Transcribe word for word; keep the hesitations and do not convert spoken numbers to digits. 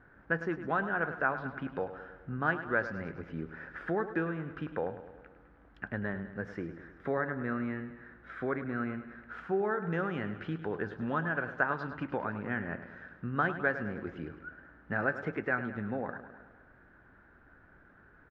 Let's say one out of a thousand people might resonate with you. Four billion people, and then let's see, four hundred million, forty million. Four million people is one out of a thousand people on the internet might resonate with you. Now let's take it down even more.